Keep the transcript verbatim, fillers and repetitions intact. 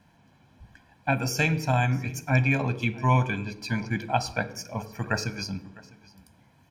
At the same time, its ideology broadened to include aspects of progressivism.